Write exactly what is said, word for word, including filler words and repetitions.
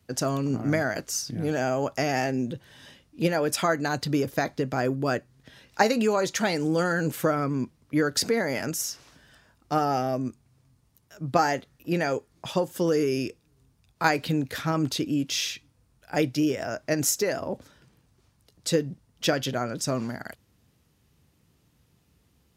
its own right. merits, yeah. you know, and, you know, it's hard not to be affected by what, I think you always try and learn from your experience. Um, but, you know, hopefully I can come to each idea and still to judge it on its own merit.